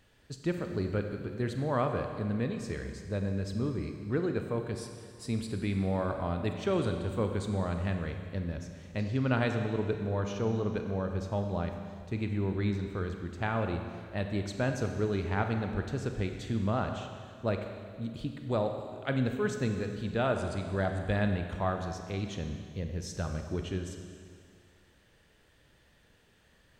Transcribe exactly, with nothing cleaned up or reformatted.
just differently, but, but there's more of it in the miniseries than in this movie. Really, the focus seems to be more on, they've chosen to focus more on Henry in this, and humanize him a little bit more, show a little bit more of his home life, to give you a reason for his brutality, at the expense of really having them participate too much. Like, he, well, I mean, the first thing that he does is he grabs Ben and he carves his H in, in his stomach, which is,